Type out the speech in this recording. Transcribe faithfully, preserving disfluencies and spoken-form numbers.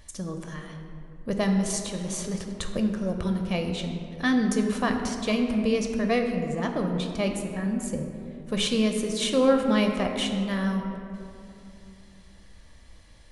still there, with their mischievous little twinkle upon occasion, and, in fact, Jane can be as provoking as ever when she takes a fancy, for she is as sure of my affection now